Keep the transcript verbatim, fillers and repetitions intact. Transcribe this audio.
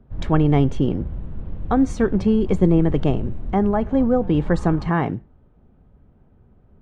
twenty nineteen. Uncertainty is the name of the game, and likely will be for some time.